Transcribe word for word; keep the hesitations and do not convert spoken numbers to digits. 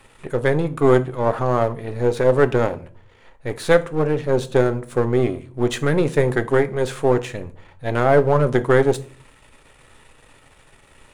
of any good or harm it has ever done, except what it has done for me, which many think a great misfortune, and I one of the greatest